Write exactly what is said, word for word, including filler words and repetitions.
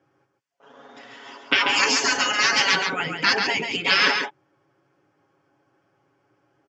La falsa dona de la qualitat del tirà.